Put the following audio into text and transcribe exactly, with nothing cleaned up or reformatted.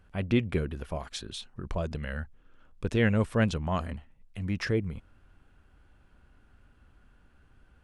"I did go to the Foxes," replied the mayor, "but they are no friends of mine, and betrayed me."